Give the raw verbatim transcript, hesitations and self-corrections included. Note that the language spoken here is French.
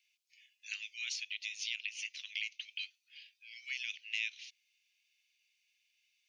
L'angoisse du désir les étranglait tous deux, nouait leurs nerfs.